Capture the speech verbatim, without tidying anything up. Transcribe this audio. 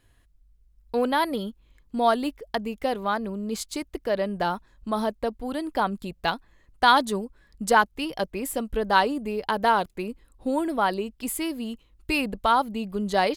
ਉਨ੍ਹਾਂ ਨੇ ਮੌਲਿਕ ਅਧਿਕਰਵਾਂ ਨੂੰ ਨਿਸ਼ਚਿਤ ਕਰਨ ਦਾ ਮਹੱਤਵਪੂਰਨ ਕੰਮ ਕੀਤਾ, ਤਾਂ ਜੋ ਜਾਤੀ ਅਤੇ ਸੰਪ੍ਰਦਾਇ ਦੇ ਆਧਾਰ ਤੇ ਹੋਣ ਵਾਲੇ ਕਿਸੇ ਵੀ ਭੇਦਭਾਵ ਦੀ ਗੁੰਜਾਇਸ਼